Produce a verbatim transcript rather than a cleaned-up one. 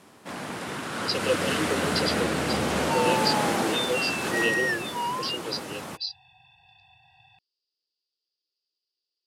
Se preparan con muchas formas, bodegas, amigos, media luna o simples clientes.